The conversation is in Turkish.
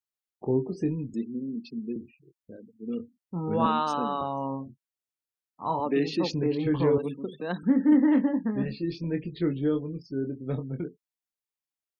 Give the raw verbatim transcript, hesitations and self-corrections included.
Korku senin zihninin içinde yaşıyor. Yani bunu wow. Abi beş yaşındaki çocuğa bunu beş yaşındaki çocuğa bunu söyledi, ben böyle